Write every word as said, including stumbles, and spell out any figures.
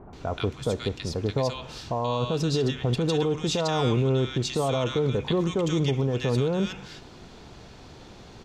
라고 볼 수가 있겠습니다. 그래서 어, 사실 이제 전체적으로 시장 오늘 지수 하락은 매크로적인 부분에서는